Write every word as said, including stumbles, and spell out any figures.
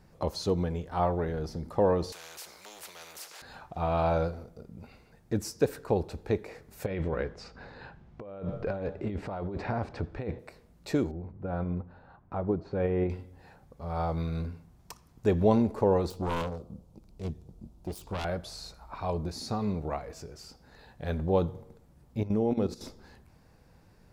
of so many arias and choruses and movements, uh, it's difficult to pick favorites. But uh, if I would have to pick two, then I would say um, the one chorus where it describes how the sun rises and what enormous